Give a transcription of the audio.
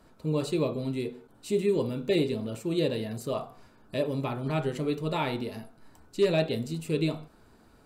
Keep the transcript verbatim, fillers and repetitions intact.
通过吸管工具吸取我们背景的树叶的颜色。哎，我们把容差值稍微拖大一点。接下来点击确定。